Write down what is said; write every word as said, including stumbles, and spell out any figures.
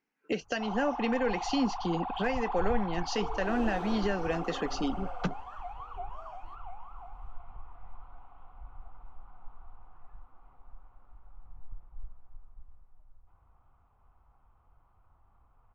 Estanislao I Leszczynski, rey de Polonia, se instaló en la villa durante su exilio.